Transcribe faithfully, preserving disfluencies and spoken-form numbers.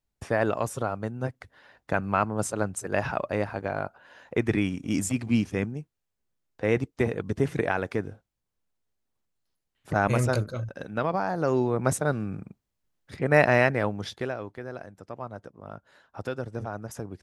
فعل أسرع منك، كان معاه مثلا سلاح أو أي حاجة قدر ي- يأذيك بيه، فاهمني؟ فهي دي بت- بتفرق على كده. فمثلا فهمتك اه. انما بقى لو مثلا خناقة يعني او مشكلة او كده، لا انت طبعا هتبقى هتقدر تدافع عن نفسك